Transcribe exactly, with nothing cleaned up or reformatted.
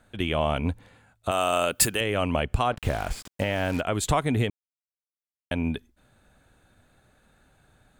on uh, today on my podcast, and I was talking to him, and